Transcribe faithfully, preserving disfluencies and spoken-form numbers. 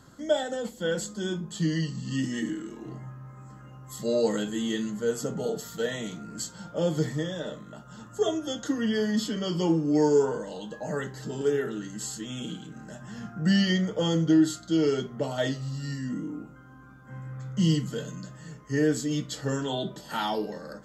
manifested to you. For the invisible things of him from the creation of the world are clearly seen, being understood by you. Even his eternal power